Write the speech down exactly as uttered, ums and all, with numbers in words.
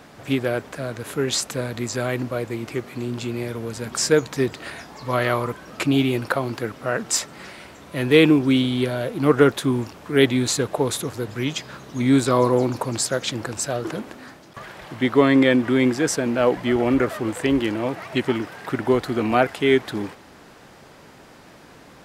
Happy that uh, the first uh, design by the Ethiopian engineer was accepted by our Canadian counterparts. And then we, uh, in order to reduce the cost of the bridge, we use our own construction consultant. We'll be going and doing this, and that would be a wonderful thing, you know. People could go to the market to